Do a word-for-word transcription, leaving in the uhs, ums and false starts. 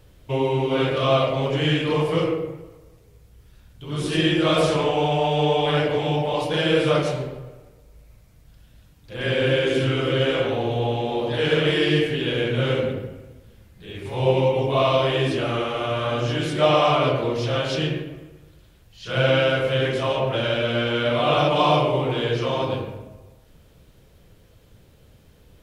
ta conduite au feu, toute citation récompense tes actions. Tes yeux verront terrifier l'ennemi, des faux parisiens jusqu'à la Cochinchine, chef exemplaire à la bravoure légendaire.